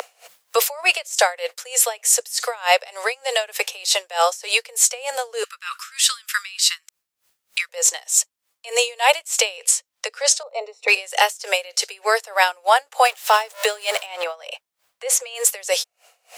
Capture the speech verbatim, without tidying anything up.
Before we get started, please like, subscribe, and ring the notification bell so you can stay in the loop about crucial information in your business. In the United States, the crystal industry is estimated to be worth around one point five billion dollars annually. This means there's a